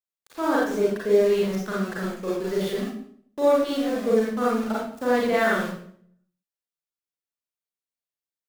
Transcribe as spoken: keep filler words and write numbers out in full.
Todd lay clearly in his uncomfortable position, for he had been hung upside down.